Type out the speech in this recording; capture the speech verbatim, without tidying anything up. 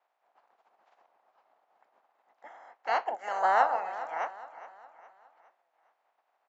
Как дела у меня?